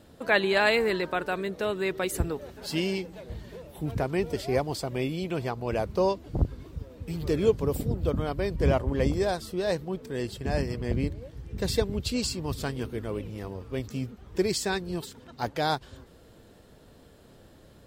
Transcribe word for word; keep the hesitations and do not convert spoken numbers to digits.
Localidades del departamento de Paysandú. Sí, justamente llegamos a Merinos y a Morató, interior profundo nuevamente, la ruralidad, ciudades muy tradicionales de Mebir, que hacía muchísimos años que no veníamos, veintitrés años acá